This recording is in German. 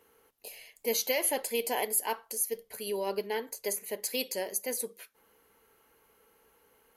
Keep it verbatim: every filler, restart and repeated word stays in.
Der Stellvertreter eines Abtes wird Prior genannt, dessen Vertreter ist der Sub.